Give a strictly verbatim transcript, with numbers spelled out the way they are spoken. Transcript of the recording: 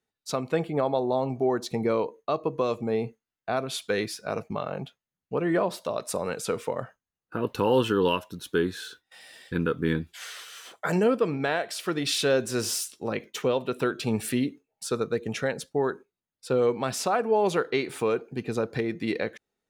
So I'm thinking all my long boards can go up above me, out of space, out of mind. What are y'all's thoughts on it so far? How tall is your lofted space end up being? I know the max for these sheds is like twelve to thirteen feet so that they can transport. So my sidewalls are eight foot because I paid the extra